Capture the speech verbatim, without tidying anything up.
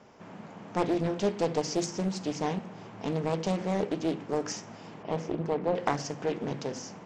but he noted that the system's design and whatever it, it works as intended are separate matters.